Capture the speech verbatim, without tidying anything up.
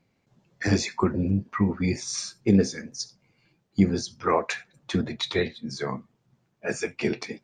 As he couldn't prove his innocence, he was brought to the detention zone as a guilty.